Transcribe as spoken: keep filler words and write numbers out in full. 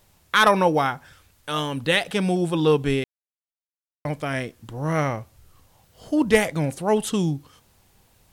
I don't know why. Um, Dak can move a little bit. I don't think, bruh, who Dak gonna throw to